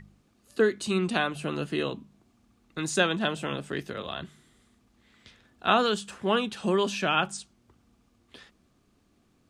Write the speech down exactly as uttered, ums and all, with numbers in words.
thirteen times from the field and seven times from the free throw line. Out of those twenty total shots,